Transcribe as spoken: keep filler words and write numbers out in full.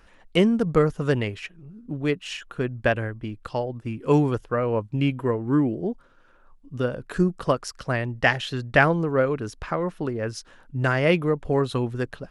In The Birth of a Nation, which could better be called the overthrow of Negro rule, the Ku Klux Klan dashes down the road as powerfully as Niagara pours over the cliff.